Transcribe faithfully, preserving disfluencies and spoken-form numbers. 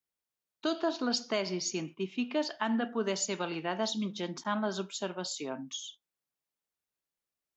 Totes les tesis científiques han de poder ser validades mitjançant les observacions.